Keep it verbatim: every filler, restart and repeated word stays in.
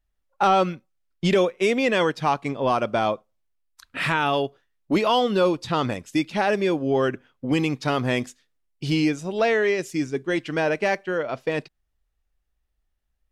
Um, you know, Amy and I were talking a lot about how we all know Tom Hanks, the Academy Award winning Tom Hanks. He is hilarious. He's a great dramatic actor, a fantastic